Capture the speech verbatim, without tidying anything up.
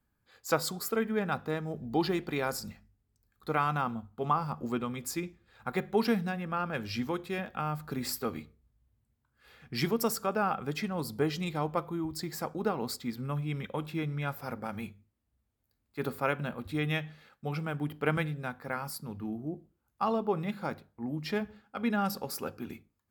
sa sústreďuje na tému Božej priazne, ktorá nám pomáha uvedomiť si, aké požehnanie máme v živote a v Kristovi. Život sa skladá väčšinou z bežných a opakujúcich sa udalostí s mnohými odtieňmi a farbami. Tieto farebné odtiene môžeme buď premeniť na krásnu dúhu, alebo nechať lúče, aby nás oslepili.